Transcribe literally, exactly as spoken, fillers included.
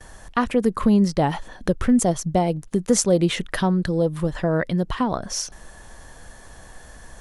After the queen's death, the princess begged that this lady should come to live with her in the palace.